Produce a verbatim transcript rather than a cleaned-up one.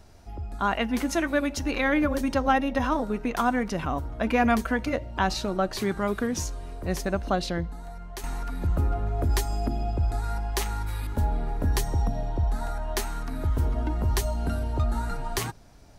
Uh, if we consider moving to the area, we'd be delighted to help. We'd be honored to help. Again, I'm Cricket, Asheville Luxury Brokers. It's been a pleasure.